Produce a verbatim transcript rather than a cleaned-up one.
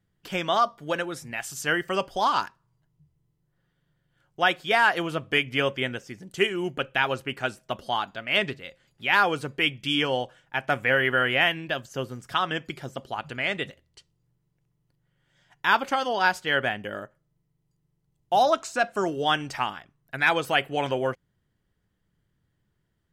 came up when it was necessary for the plot. Like, yeah, it was a big deal at the end of season two, but that was because the plot demanded it. Yeah, it was a big deal at the very, very end of Sozin's Comet because the plot demanded it. Avatar: The Last Airbender, all except for one time, and that was like one of the worst.